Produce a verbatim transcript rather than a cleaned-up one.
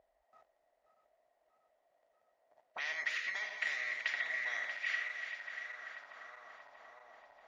I'm smoking too much.